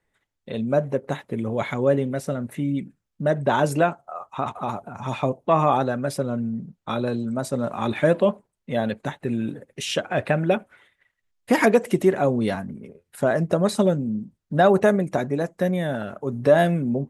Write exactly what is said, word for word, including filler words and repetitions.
المادة بتاعت اللي هو حوالي مثلا في مادة عازلة، ه- ه- هحطها على مثلا على ال- مثلا على الحيطة، يعني بتاعت ال- الشقة كاملة. في حاجات كتير قوي يعني. فأنت مثلا ناوي تعمل تعديلات تانية قدام؟